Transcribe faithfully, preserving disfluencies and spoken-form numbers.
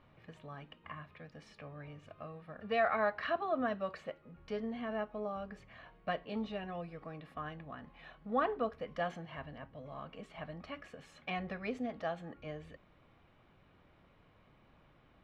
is like after the story is over. There are a couple of my books that didn't have epilogues, but in general you're going to find one. One book that doesn't have an epilogue is Heaven, Texas. And the reason it doesn't is